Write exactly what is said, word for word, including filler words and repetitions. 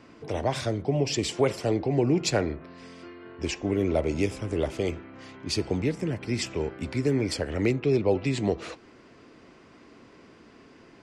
trabajan, cómo se esfuerzan, cómo luchan, descubren la belleza de la fe y se convierten a Cristo y piden el sacramento del bautismo.